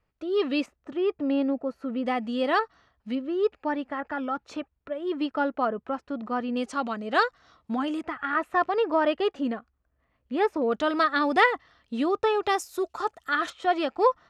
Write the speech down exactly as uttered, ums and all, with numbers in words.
यति विस्तृत मेनुको सुविधा दिएर विविध परिकारका लछेप्रै विकल्पहरू प्रस्तुत गरिनेछ भनेर मैले त आशा पनि गरेकै थिइनँ। यस होटलमा आउँदा यो त एउटा सुखद आश्चर्यको